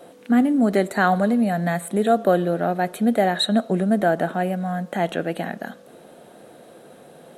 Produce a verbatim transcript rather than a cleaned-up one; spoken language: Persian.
من این مدل تعامل میان نسلی را با لورا و تیم درخشان علوم داده هایمان تجربه کردم.